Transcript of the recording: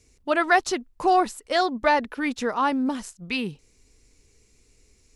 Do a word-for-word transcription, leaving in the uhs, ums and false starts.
What a wretched, coarse, ill-bred creature I must be!